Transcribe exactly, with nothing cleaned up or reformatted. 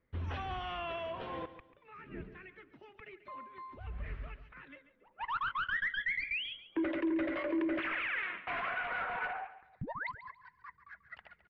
माझ्या साले का खोपडी तोड खोपडी तोड साले